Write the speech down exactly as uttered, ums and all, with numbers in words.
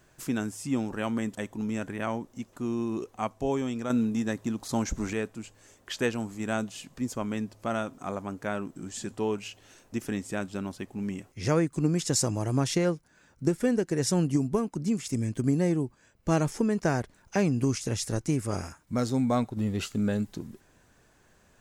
financiam realmente a economia real e que apoiam em grande medida aquilo que são os projetos que estejam virados principalmente para alavancar os setores diferenciados da nossa economia. Já o economista Samora Machel defende a criação de um banco de investimento mineiro para fomentar a indústria extrativa. Mas um banco de investimento